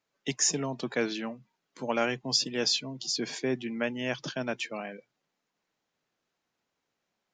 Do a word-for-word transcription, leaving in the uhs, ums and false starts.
Excellente occasion pour la réconciliation qui se fait d'une manière très naturelle.